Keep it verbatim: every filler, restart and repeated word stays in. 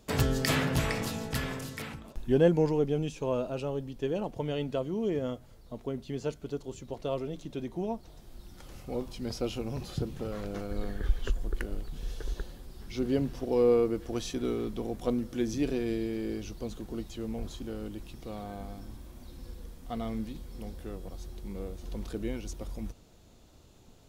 Lionel, bonjour et bienvenue sur Agen Rugby T V. Alors, première interview et un, un premier petit message peut-être aux supporters agenais qui te découvrent. Ouais, petit message non, tout simple. Euh, je crois que je viens pour, euh, pour essayer de, de reprendre du plaisir et je pense que collectivement aussi l'équipe en a envie. Donc euh, voilà, ça tombe, ça tombe très bien. J'espère qu'on